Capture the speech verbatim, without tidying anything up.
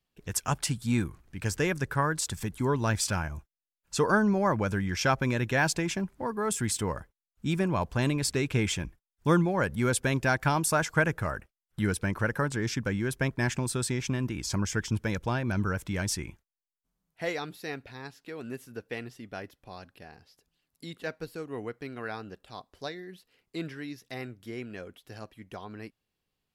It's up to you because they have the cards to fit your lifestyle. So earn more whether you're shopping at a gas station or grocery store, even while planning a staycation. Learn more at usbank.com slash credit card. U S Bank credit cards are issued by U S Bank National Association N D. Some restrictions may apply. Member F D I C. Hey, I'm Sam Pasco, and this is the Fantasy Bites podcast. Each episode, we're whipping around the top players, injuries, and game notes to help you dominate.